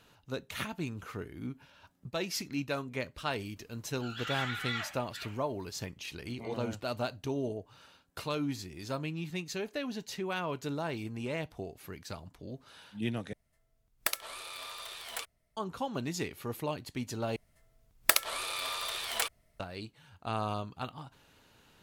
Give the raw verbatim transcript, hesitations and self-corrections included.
that cabin crew basically don't get paid until the damn thing starts to roll, essentially, or those that door closes. I mean, you think, so if there was a two-hour delay in the airport, for example... You're not getting... Uncommon, is it, for a flight to be delayed? Um, and I,